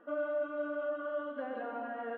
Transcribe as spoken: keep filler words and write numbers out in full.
that I